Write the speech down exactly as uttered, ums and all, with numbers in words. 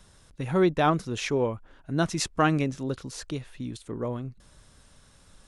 They hurried down to the shore, and Natty sprang into the little skiff he used for rowing.